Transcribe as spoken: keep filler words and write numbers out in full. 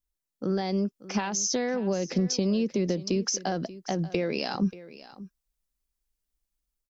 Lancaster would continue through the Dukes of Aveiro.